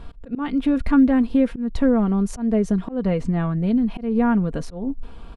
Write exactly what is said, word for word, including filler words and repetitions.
But mightn't you have come down here from the Turon on Sundays and holidays now and then and had a yarn with us all?